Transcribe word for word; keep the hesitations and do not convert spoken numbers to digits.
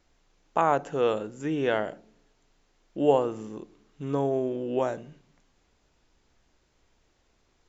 But there was no one.